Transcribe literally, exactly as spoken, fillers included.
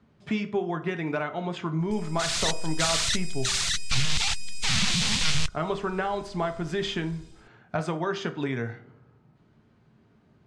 people were getting that I almost removed myself from God's people. I almost renounced my position as a worship leader.